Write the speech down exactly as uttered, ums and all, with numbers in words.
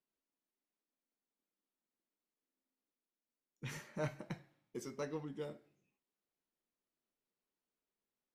Eso está complicado.